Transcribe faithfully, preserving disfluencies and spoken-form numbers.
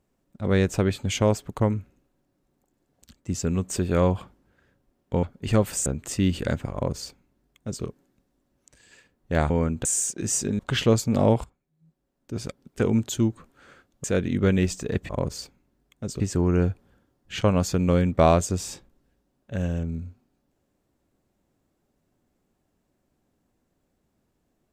Aber jetzt habe ich eine Chance bekommen. Diese nutze ich auch. Oh, ich hoffe, dann ziehe ich einfach aus. Also, ja. Und das ist abgeschlossen auch, das, der Umzug. Das ist ja die übernächste Episode aus. Also Episode schon aus der neuen Basis. Ähm...